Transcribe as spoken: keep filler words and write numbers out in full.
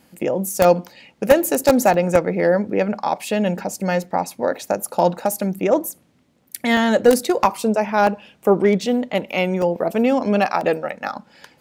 fields. So within system settings over here, we have an option in Customize ProsperWorks that's called Custom Fields. And those two options I had for region and annual revenue, I'm going to add in right now.